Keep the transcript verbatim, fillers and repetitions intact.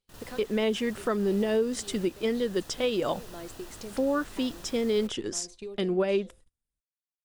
It measured from the nose to the end of the tail, four feet ten inches, and weighed